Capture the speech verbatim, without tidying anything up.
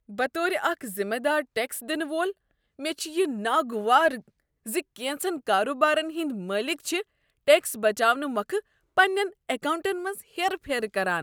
بطور اکھ ذمہٕ دار ٹیکس دنہٕ وول، مےٚ چھ یہ ناگوار ز کینژن کارٕبارن ہٕنٛدۍ مٲلک چھ ٹیکس بچاونہٕ مۄکھٕ پننین اکاونٹن منٛز ہیرٕ پھیرٕ کران۔